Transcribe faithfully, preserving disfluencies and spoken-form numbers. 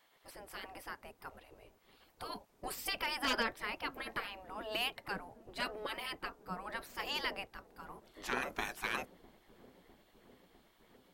उस इंसान के साथ एक कमरे में, तो उससे कहीं ज्यादा अच्छा है कि अपना टाइम लो, लेट करो, जब मन है तब करो, जब सही लगे तब करो। जान पहचान